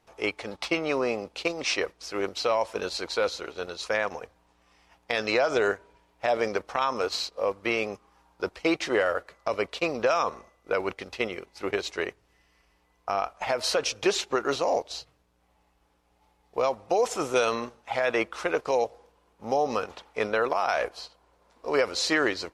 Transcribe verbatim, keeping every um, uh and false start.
a continuing kingship through himself and his successors and his family, and the other having the promise of being the patriarch of a kingdom that would continue through history, uh, have such disparate results? Well, both of them had a critical moment in their lives. Well, we have a series of